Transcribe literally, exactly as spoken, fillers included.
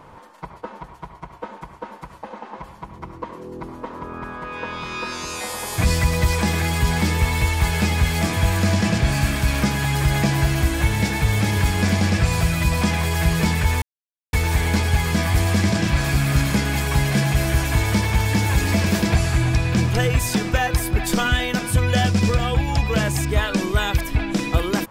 Place your bets, but try not to let progress get